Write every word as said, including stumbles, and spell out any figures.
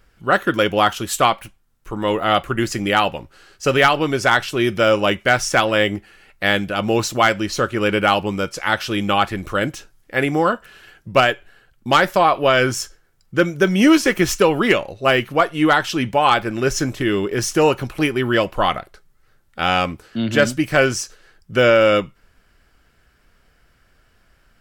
record label actually stopped promote uh, producing the album. So the album is actually the like best-selling and uh, most widely circulated album that's actually not in print anymore. But my thought was, the the music is still real. Like, what you actually bought and listened to is still a completely real product. Um, mm-hmm. Just because the